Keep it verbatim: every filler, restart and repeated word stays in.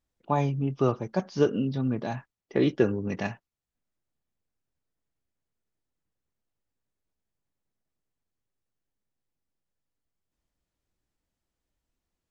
quay mới vừa phải cắt dựng cho người ta theo ý tưởng của người ta.